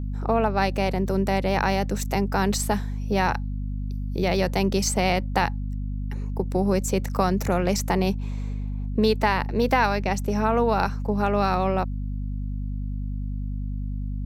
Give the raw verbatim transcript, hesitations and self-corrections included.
olla vaikeiden tunteiden ja ajatusten kanssa. Ja, ja jotenkin se, että kun puhuit siitä kontrollista, niin mitä, mitä oikeasti haluaa, kun haluaa olla